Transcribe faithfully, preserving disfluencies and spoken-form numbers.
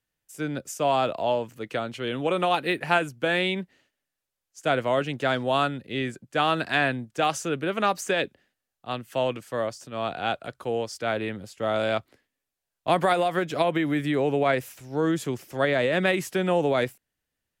side of the country. And what a night it has been. State of Origin game one is done and dusted. A bit of an upset unfolded for us tonight at Accor Stadium, Australia. I'm Brad Loveridge. I'll be with you all the way through till three a.m. Eastern, all the way